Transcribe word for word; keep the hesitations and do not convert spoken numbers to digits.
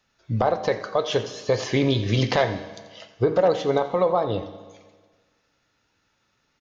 Bartek odszedł ze swymi wilkami, wybrał się na polowanie.